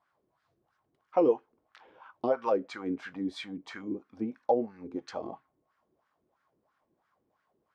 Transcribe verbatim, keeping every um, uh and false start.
Hello, I'd like to introduce you to the Om guitar.